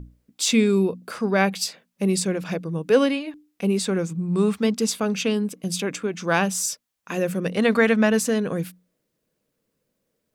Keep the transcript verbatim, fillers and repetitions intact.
to correct any sort of hypermobility, any sort of movement dysfunctions, and start to address either from an integrative medicine or